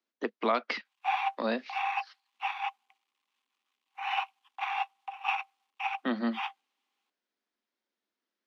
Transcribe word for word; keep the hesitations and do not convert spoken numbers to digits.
Des plaques, ouais. Mmh.